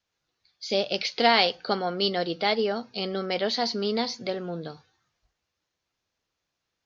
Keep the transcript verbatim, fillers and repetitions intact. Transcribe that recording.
Se extrae como minoritario en numerosas minas del mundo.